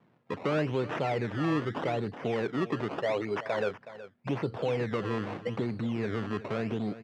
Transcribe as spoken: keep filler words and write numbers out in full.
The fans were excited. He was excited for it. You could just tell he was kind of disappointed that his debut and his return didn't